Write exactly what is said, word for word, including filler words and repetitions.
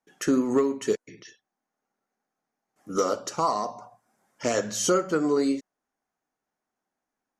to rotate. The top had certainly